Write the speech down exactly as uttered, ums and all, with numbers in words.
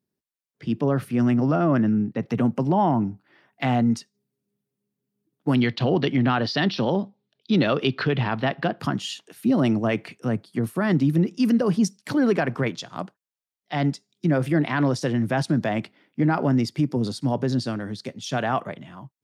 people are feeling alone and that they don't belong. And when you're told that you're not essential, you know, it could have that gut punch feeling like, like your friend, even, even though he's clearly got a great job. And, you know, if you're an analyst at an investment bank, you're not one of these people who's a small business owner who's getting shut out right now.